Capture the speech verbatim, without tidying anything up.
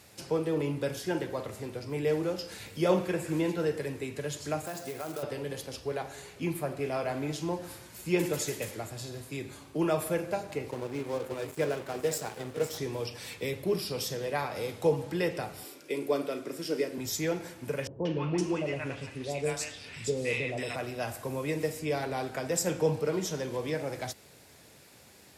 Responde a una inversión de cuatrocientos mil euros y a un crecimiento de treinta y tres plazas, llegando a tener esta escuela infantil ahora mismo ciento siete plazas, es decir, una oferta que, como digo, como decía la alcaldesa, en próximos eh, cursos se verá eh, completa en cuanto al proceso de admisión, responde muy bien a las necesidades de, de la localidad. Como bien decía la alcaldesa, el compromiso del Gobierno de Castilla